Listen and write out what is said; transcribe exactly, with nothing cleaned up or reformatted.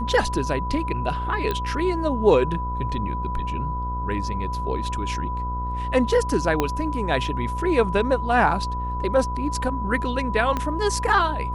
Just as I'd taken the highest tree in the wood, continued the pigeon, raising its voice to a shriek, and just as I was thinking I should be free of them at last, they must needs come wriggling down from the sky,